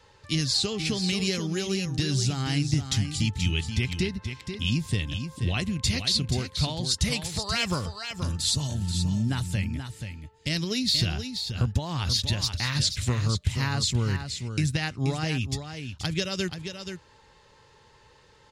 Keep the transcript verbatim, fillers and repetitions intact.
Is social Is media social really media designed, designed to keep you addicted? addicted? Ethan, Ethan, why do tech, why do support, tech calls support take calls forever, take forever and solve, solve nothing? nothing? And Lisa, and Lisa her, boss her boss just asked just for, her, asked password. for her password. Is that right? Is that right? I've got other... I've got other